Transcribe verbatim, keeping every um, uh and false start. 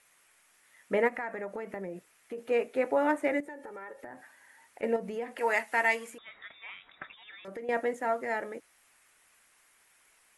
Ven acá, pero cuéntame, ¿qué, qué, qué puedo hacer en Santa Marta en los días que voy a estar ahí? Si no tenía pensado quedarme.